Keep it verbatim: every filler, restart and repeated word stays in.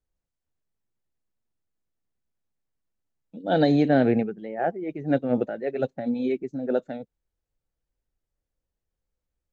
ना ना, ये इतना भी नहीं बदले यार, ये किसने तुम्हें बता दिया गलत फहमी, ये किसने गलत फहमी।